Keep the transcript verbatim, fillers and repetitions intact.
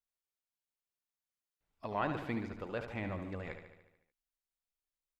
Align the fingers of the left hand on the iliac.